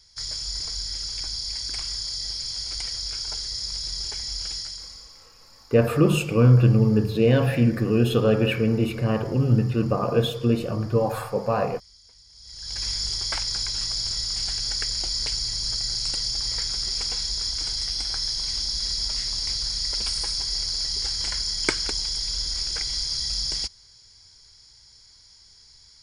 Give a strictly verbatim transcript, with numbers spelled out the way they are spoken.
Der Fluss strömte nun mit sehr viel größerer Geschwindigkeit unmittelbar östlich am Dorf vorbei.